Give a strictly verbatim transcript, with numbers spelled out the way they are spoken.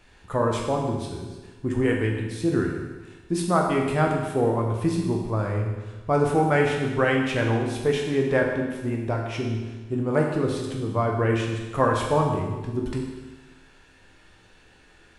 correspondences which we have been considering, this might be accounted for on the physical plane by the formation of brain channels specially adapted for the induction in a molecular system of vibrations corresponding to the particular